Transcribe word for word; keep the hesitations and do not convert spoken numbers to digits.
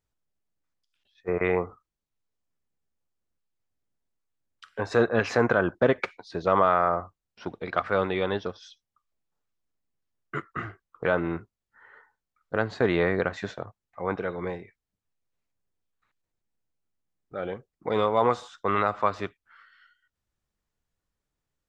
Sí. Es el, el Central Perk se llama su- el café donde iban ellos. Gran, gran serie, eh, graciosa. Aguante la comedia. Dale. Bueno, vamos con una fácil.